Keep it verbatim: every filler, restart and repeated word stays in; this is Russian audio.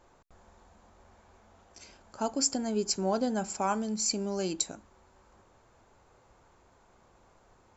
как установить моды на farming simulator